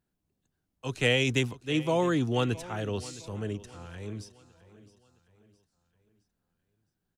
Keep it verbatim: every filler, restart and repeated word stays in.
Okay, they've they've already won the title so many times.